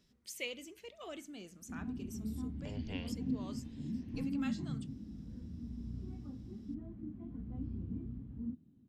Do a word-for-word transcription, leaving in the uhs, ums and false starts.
seres inferiores mesmo, sabe? Que eles são super uhum. preconceituosos. E eu fico imaginando, tipo,